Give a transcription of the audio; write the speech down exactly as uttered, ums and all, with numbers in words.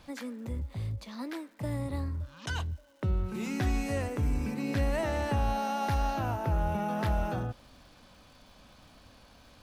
जिंद जान करा हीरिए हीरिए